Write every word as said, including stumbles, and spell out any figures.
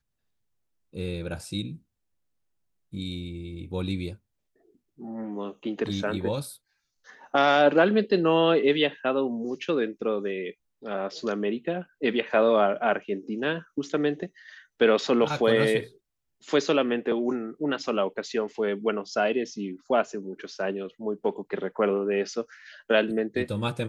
eh, Brasil y Bolivia. Mm, oh, qué ¿Y, y interesante. vos? Ah, realmente no he viajado mucho dentro de ah, Sudamérica. He viajado a, a Argentina justamente, pero solo Ah, fue, ¿conoces? fue solamente un- una sola ocasión, fue Buenos Aires y fue hace muchos años, muy poco que recuerdo de eso ¿Y realmente. tomaste